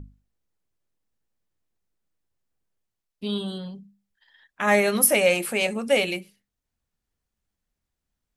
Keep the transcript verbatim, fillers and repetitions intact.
Sim. Ah, eu não sei, aí foi erro dele.